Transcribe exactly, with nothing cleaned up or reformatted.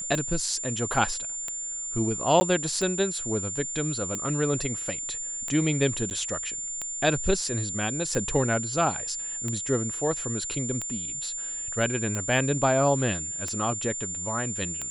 Oedipus and Jocasta, who with all their descendants were the victims of an unrelenting fate, dooming them to destruction. Oedipus, in his madness, had torn out his eyes, and was driven forth from his kingdom Thebes, dreaded and abandoned by all men as an object of divine vengeance.